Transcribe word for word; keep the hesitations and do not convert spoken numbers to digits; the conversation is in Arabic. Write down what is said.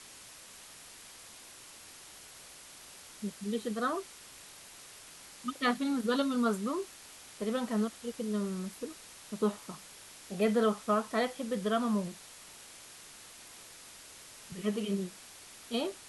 ما بتحبيش الدراما؟ اتفرجتي على فيلم الظالم المظلوم؟ تقريبا كان نور شريف اللي ممثله. ده تحفة. بجد لو اتفرجت عليه تحب الدراما موت. بجد جميل. ايه؟